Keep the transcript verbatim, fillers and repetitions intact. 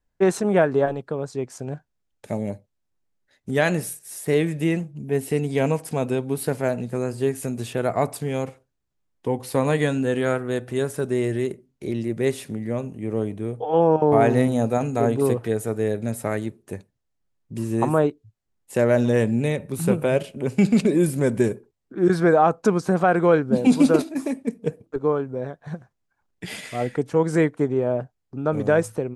Resim geldi yani Nicholas Jackson'ı. Tamam. Yani sevdiğin ve seni yanıltmadığı bu sefer Nicholas Jackson dışarı atmıyor. doksana gönderiyor ve piyasa değeri elli beş milyon euroydu. Oo, Alanya'dan daha işte bu. yüksek piyasa değerine sahipti. Bizi Ama sevenlerini bu sefer üzmedi. üzmedi. Attı bu sefer gol be. Bu da gol be. Harika, çok zevkliydi ya. Bundan bir daha Tamam. isterim.